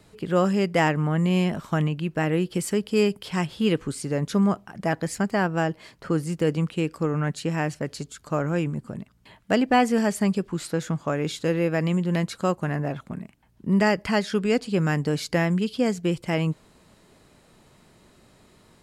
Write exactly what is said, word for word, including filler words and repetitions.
راه درمان خانگی برای کسایی که کحیر پوستی دارن، چون ما در قسمت اول توضیح دادیم که کرونا چی هست و چه کارهایی میکنه، ولی بعضی هستن که پوستاشون خارش داره و نمیدونن چیکار کنن در خونه. در تجربیاتی که من داشتم، یکی از بهترین